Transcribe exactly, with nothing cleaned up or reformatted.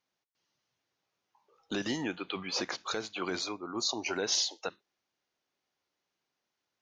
Les lignes d'autobus express du réseau de Los Angeles sont à